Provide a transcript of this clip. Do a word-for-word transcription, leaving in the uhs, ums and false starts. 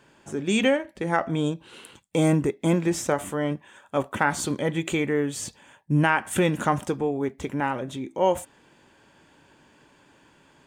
as a leader to help me in the endless suffering of classroom educators not feeling comfortable with technology or